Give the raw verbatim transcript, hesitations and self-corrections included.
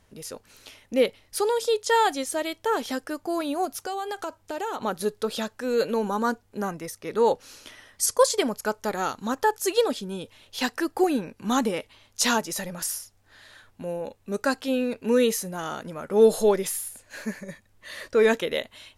ですよ。でその日チャージされたひゃくコインを使わなかったら、まあ、ずっとひゃくのままなんですけど、少しでも使ったらまた次の日にひゃくコインまでチャージされます。もう無課金無イスナーには朗報ですというわけで、